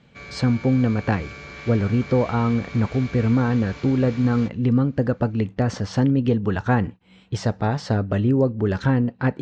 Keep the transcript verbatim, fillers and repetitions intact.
Sampung namatay. Walo rito ang nakumpirma na tulad ng limang tagapagligtas sa San Miguel, Bulacan, isa pa sa Baliwag, Bulacan at